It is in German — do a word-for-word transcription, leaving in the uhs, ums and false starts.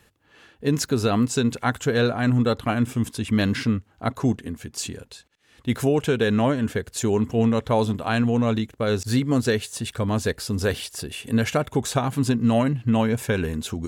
Insgesamt sind aktuell hundertdreiundfünfzig Menschen akut infiziert. Die Quote der Neuinfektion pro hunderttausend Einwohner liegt bei siebenundsechzig Komma sechsundsechzig. In der Stadt Cuxhaven sind neun neue Fälle hinzugefügt.